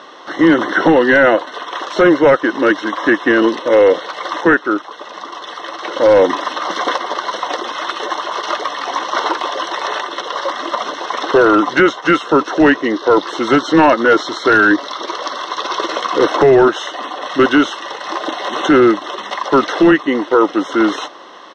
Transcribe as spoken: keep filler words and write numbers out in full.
pins going out. Seems like it makes it kick in uh, quicker. Um, for just just for tweaking purposes. It's not necessary, of course, but just to for tweaking purposes.